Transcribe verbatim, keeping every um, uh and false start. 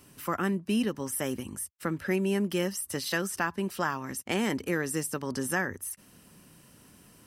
For unbeatable savings, from premium gifts to show-stopping flowers and irresistible desserts,